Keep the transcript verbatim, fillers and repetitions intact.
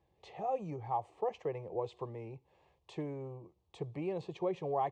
tell you how frustrating it was for me to to be in a situation where I